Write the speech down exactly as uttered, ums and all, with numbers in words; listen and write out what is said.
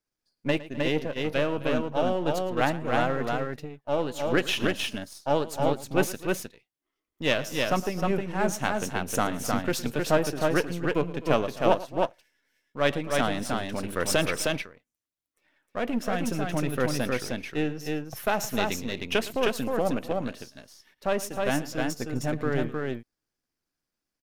Make the data available in all its granularity, all its richness, all its multiplicity. Yes, yes, something, something new has happened in science, and Christopher Tice has written a book to tell us what, what. Writing, Writing science in the twenty-first century. century. Writing science in the twenty-first century is, is fascinating, fascinating just for just its informativeness. Tice advances the contemporary